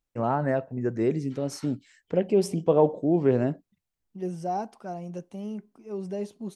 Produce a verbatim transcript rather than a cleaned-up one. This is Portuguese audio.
lá, né, a comida deles. Então, assim, pra que você tem que pagar o cover, né? Exato, cara. Ainda tem os dez por